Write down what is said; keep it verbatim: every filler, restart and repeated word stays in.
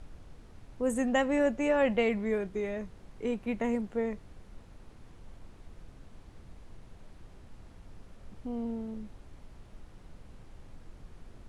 वो जिंदा भी होती है और डेड भी होती है एक ही टाइम पे। हम्म।